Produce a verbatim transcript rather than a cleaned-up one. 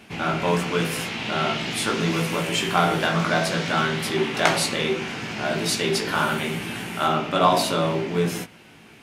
uh, both with uh, certainly with what the Chicago Democrats have done to devastate uh, the state's economy, uh, but also with